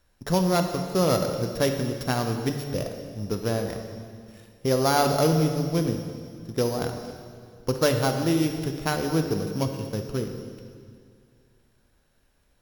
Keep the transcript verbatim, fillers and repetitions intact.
Conrad the Third had taken the town of Wittberg in Bavaria. He allowed only the women to go out, but they had leave to carry with them as much as they pleased.